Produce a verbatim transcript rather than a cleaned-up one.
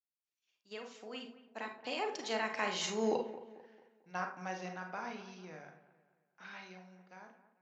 E eu fui pra perto de Aracaju. Na mas é na Bahia. Ai, é um lugar